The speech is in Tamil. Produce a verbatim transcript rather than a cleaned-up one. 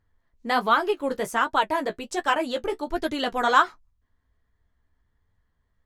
நான் வாங்கி கொடுத்த சாப்பாட்ட அந்த பிச்சைக்காரன் எப்படி குப்பை தொட்டில போடலாம்?